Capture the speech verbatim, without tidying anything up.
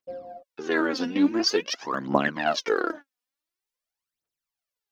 There is a new message from my master.